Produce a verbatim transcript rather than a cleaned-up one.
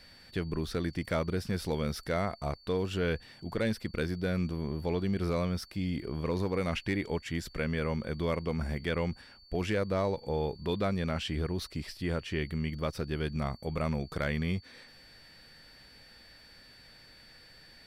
v Bruseli týka adresne Slovenska a to, že ukrajinský prezident Volodymyr Zelenský v rozhovore na štyri oči s premiérom Eduardom Hegerom požiadal o dodanie našich ruských stíhačiek mig dvadsaťdeväť na obranu Ukrajiny.